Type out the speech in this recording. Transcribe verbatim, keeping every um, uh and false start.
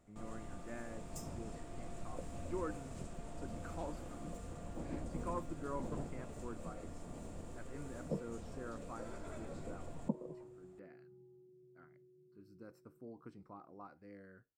ignoring her dad. She feels she can't talk to Jordan, so she calls she calls the girl from camp for advice. At the end of the episode, Sarah finally reaches out to her dad. Alright, so that's the full Cushing plot, a lot there.